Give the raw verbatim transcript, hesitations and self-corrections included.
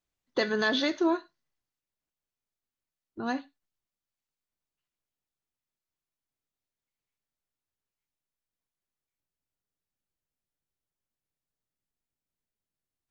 T'aimes nager, toi? Ouais.